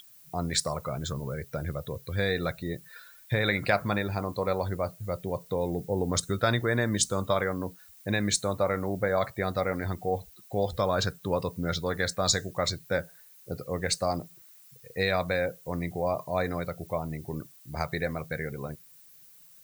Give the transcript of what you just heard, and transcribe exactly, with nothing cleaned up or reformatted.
Annista alkaen, niin se on ollut erittäin hyvä tuotto heilläkin. Heilläkin Capmanillähän on todella hyvä, hyvä tuotto ollut. ollut. Mielestäni kyllä tämä niin kuin enemmistö on tarjonnut, enemmistö on tarjonnut, U B ja Aktia on tarjonnut ihan koht, kohtalaiset tuotot myös, että oikeastaan se, kuka sitten, että oikeastaan E A B on niin kuin ainoita, kuka on niin kuin vähän pidemmällä periodilla